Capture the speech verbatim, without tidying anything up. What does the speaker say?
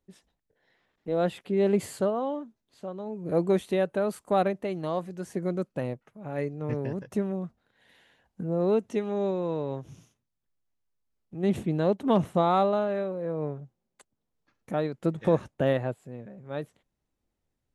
Eu acho que ele só, só não. Eu gostei até os quarenta e nove do segundo tempo. Aí no último, no último, enfim, na última fala eu, eu caiu tudo É. por terra, assim, velho. Mas